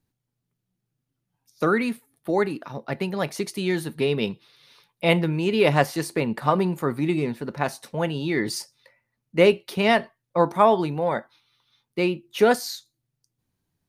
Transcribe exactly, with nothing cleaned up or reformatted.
thirty, forty, I think like sixty years of gaming. And the media has just been coming for video games for the past twenty years. They can't, or probably more. They just